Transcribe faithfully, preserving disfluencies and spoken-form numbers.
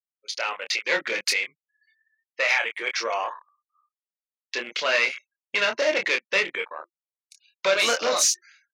was dominant team. They're a good team. They had a good draw. Didn't play. You know, they had a good. They had a good run. But I mean, let, let's